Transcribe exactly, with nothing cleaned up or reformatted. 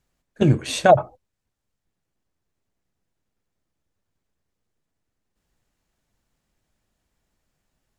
更有效。